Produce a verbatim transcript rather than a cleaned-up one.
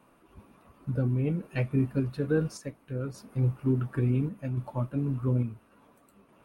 The main agricultural sectors include grain and cotton growing.